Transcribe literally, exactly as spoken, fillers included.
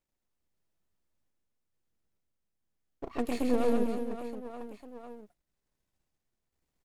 حاجة حلوة أوي.